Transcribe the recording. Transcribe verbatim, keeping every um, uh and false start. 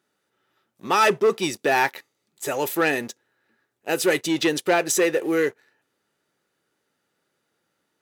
MyBookie's back. Tell a friend. That's right, D J's proud to say that we're